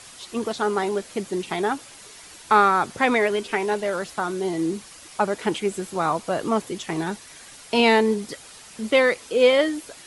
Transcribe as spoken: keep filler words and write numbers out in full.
English online with kids in China. Uh, primarily China. There were some in other countries as well, but mostly China. And there is